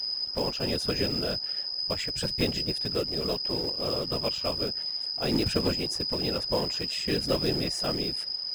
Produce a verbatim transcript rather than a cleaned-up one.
Połączenie codzienne właśnie przez pięć dni w tygodniu lotu do Warszawy, a inni przewoźnicy powinni nas połączyć z nowymi miejscami w